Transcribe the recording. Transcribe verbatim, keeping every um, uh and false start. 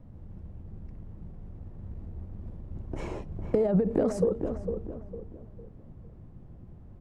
Et il n'y avait personne.